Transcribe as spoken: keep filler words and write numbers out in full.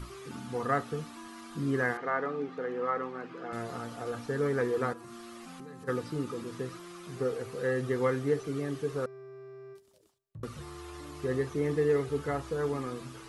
borracho, y la agarraron y se la llevaron a, a, a la selva y la violaron entre los cinco. Entonces eh, llegó al día siguiente, o sea, y al día siguiente llegó a su casa, bueno,